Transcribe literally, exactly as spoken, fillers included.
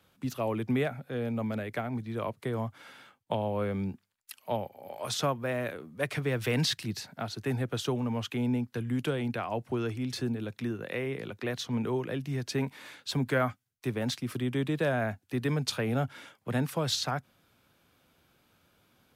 bidrage lidt mere, øh, når man er i gang med de der opgaver. Og, øhm, og, og så, hvad, hvad kan være vanskeligt? Altså, den her person er måske en, der lytter, en, der afbryder hele tiden, eller glider af, eller glat som en ål. Alle de her ting, som gør det vanskeligt. Fordi det er det, der, det er det, man træner. Hvordan får jeg sagt